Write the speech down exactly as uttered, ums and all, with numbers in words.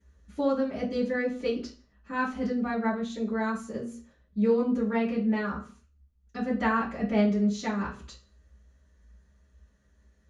Before them, at their very feet, half hidden by rubbish and grasses, yawned the ragged mouth of a dark abandoned shaft.